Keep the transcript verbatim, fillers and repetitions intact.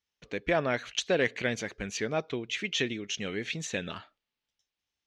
Na fortepianach w czterech krańcach pensjonatu ćwiczyli uczniowie Finsena.